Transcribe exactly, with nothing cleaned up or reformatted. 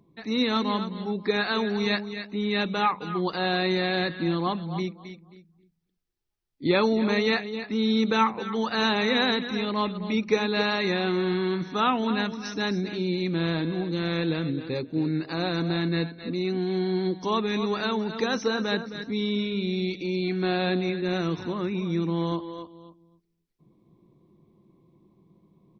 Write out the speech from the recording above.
يأتي ربك أو يأتي بعض آيات ربك يوم يأتي بعض آيات ربك لا ينفع نفسا إيمانها لم تكن آمنت من قبل أو كسبت في إيمانها خيرا